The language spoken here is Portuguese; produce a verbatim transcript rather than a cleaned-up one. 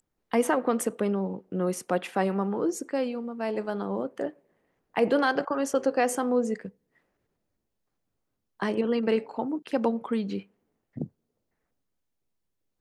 Aí sabe quando você põe no, no Spotify uma música e uma vai levando a outra? Aí do nada começou a tocar essa música. Aí eu lembrei como que é bom Creed.